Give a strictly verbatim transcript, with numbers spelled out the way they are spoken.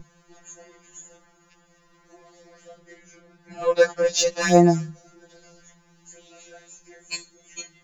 Ну так прочитай нам.